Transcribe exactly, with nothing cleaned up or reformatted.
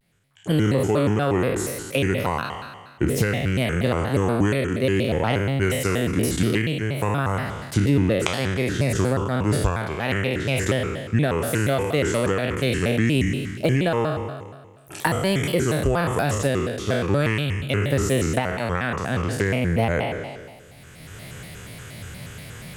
Before you know it, it's eight o'clock. It's ten p.m. You're, you're with the day. Why didn't this service to eight five to do this? I didn't get a chance to work on this project. I didn't get a chance to, you know, figure out this or try to take A B. And, you know, I think it's important for us to, to bring emphasis back around to understand that